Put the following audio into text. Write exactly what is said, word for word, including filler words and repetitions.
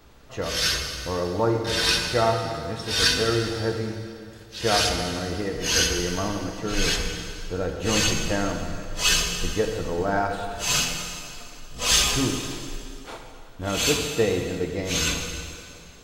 or a light sharpening. This is a very heavy sharpening right here because of the amount of material that I've jointed down to get to the last tooth. Now at this stage of the game,